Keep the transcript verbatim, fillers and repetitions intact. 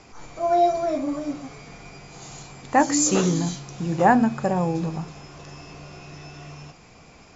Так сильно. Юлианна Караулова.